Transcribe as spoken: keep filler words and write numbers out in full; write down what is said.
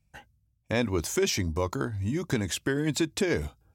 And with Fishing Booker, you can experience it too.